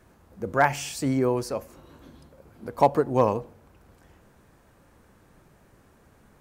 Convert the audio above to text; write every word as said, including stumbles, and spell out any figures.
the brash C E Os of the corporate world,